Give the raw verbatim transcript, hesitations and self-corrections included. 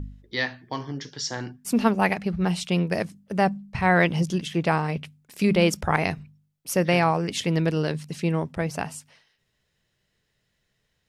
Yeah, one hundred percent. Sometimes I get people messaging that if their parent has literally died a few days prior, so they are literally in the middle of the funeral process.